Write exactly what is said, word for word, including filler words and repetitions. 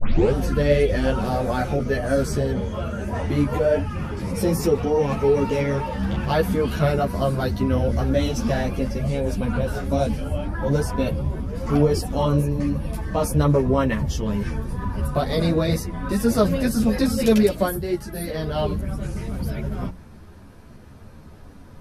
win today, and um, I hope that Harrison be good. Since the Boardwalk over there, I feel kind of um, like, you know, amazed that I get to hang with my best bud, Elizabeth, who is on bus number one actually. But anyways, this is a this is this is gonna be a fun day today, and um.